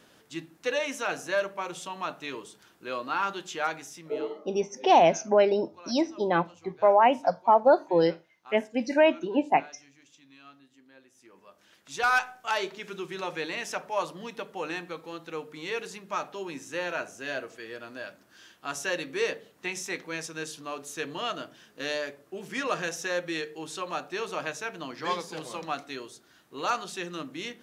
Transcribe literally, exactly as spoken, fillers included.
De três a zero para o São Mateus. Leonardo, Thiago e Simeão. In this case, boiling is enough to provide a powerful refrigerating effect. Já a equipe do Vila Velense, após muita polêmica contra o Pinheiros, empatou em zero a zero, Ferreira Neto. A Série B tem sequência nesse final de semana. É, o Vila recebe o São Mateus, ó, recebe não, joga com o São Mateus lá no Sernambi.